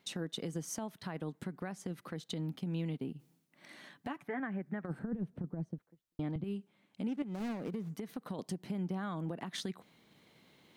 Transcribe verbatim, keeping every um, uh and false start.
Church is a self-titled progressive Christian community. Back then, I had never heard of progressive Christianity, and even now, it is difficult to pin down what actually